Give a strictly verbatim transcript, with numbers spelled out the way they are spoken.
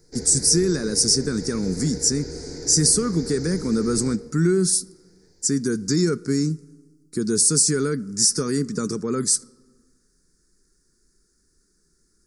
C'est utile à la société dans laquelle on vit, tu sais. C'est sûr qu'au Québec, on a besoin de plus, tu sais, de D E P que de sociologues, d'historiens puis d'anthropologues